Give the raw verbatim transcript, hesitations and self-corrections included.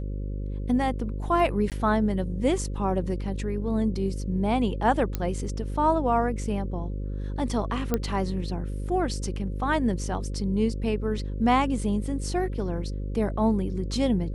and that the quiet refinement of this part of the country will induce many other places to follow our example, until advertisers are forced to confine themselves to newspapers, magazines, and circulars, their only legitimate